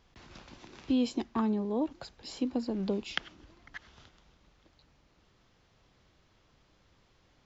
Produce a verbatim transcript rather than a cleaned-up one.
песня ани лорак спасибо за дочь